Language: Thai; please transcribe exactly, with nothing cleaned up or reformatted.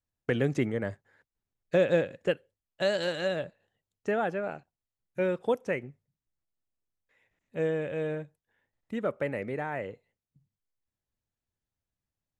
เป็นเรื่องจริงด้วยนะเออเออจะเออเออเออใช่ป่ะใช่ป่ะเออโคตรเจ๋งเออเออที่แบบไปไหนไม่ได้